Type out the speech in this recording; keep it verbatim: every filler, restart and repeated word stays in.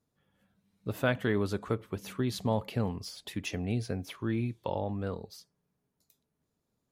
The factory was equipped with three small kilns, two chimneys and three ball mills.